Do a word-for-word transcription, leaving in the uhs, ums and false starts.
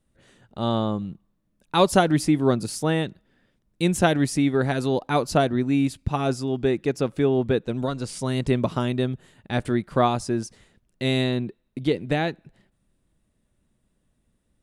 Um, outside receiver runs a slant. Inside receiver has a little outside release, pauses a little bit, gets upfield a little bit, then runs a slant in behind him after he crosses. And again, that